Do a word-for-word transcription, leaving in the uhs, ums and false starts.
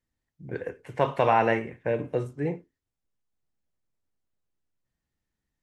ب- تطبطب عليا، فاهم قصدي؟